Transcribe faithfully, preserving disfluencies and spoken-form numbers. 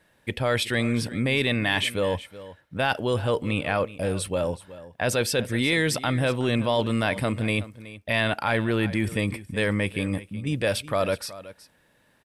guitar strings made in Nashville. That will help me out as well. As I've said for years, I'm heavily involved in that company, and I really do think they're making the best products.